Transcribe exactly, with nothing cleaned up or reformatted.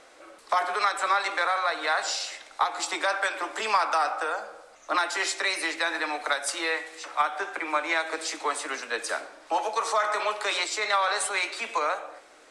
Partidul Național Liberal la Iași a câștigat pentru prima dată în acești treizeci de ani de democrație atât primăria cât și Consiliul Județean. Mă bucur foarte mult că ieșenii au ales o echipă